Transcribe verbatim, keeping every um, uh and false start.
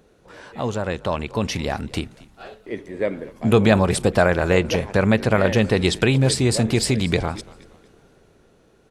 a usare toni concilianti. Dobbiamo rispettare la legge, permettere alla gente di esprimersi e sentirsi libera.